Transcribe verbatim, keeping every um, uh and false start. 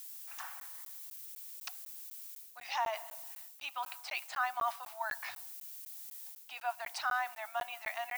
We've had people take time off of work, give of their time, their money, their energy,